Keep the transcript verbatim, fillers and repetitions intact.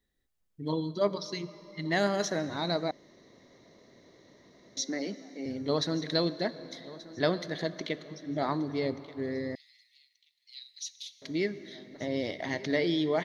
الموضوع بسيط، إنما مثلًا على بقى اسمها إيه، آآ اللي هو sound cloud ده، لو أنت دخلت كتبت مثلًا بقى عمرو دياب آآ كبير، آآ هتلاقي واحد